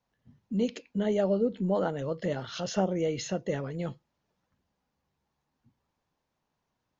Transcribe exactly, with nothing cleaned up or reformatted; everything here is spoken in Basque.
Nik nahiago dut modan egotea, jazarria izatea baino.